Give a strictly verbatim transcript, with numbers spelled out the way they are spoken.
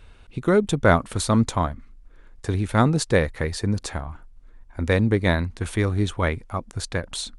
He groped about for some time, till he found the staircase in the tower, and then began to feel his way up the steps.